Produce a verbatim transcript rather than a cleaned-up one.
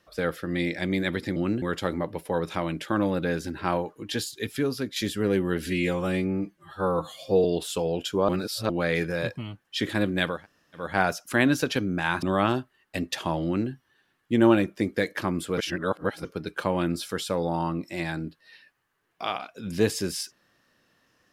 there for me. I mean, everything we were talking about before with how internal it is and how just it feels like she's really revealing her whole soul to us in a way that mm-hmm. she kind of never, ever has. Fran is such a master and tone, you know, and I think that comes with with the Coens for so long. And uh, this is